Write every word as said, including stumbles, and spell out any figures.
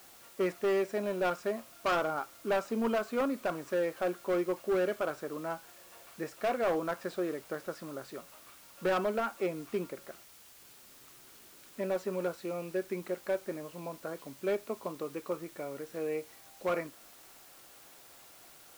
Este es el enlace para la simulación y también se deja el código cu erre para hacer una descarga o un acceso directo a esta simulación. Veámosla en Tinkercad. En la simulación de Tinkercad tenemos un montaje completo con dos decodificadores C D cuarenta.